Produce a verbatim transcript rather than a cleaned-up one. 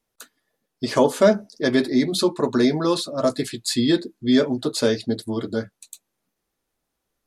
Ich hoffe, er wird ebenso problemlos ratifiziert, wie er unterzeichnet wurde.